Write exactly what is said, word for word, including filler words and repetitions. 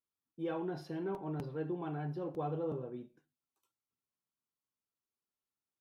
Hi ha una escena on es ret homenatge al quadre de David.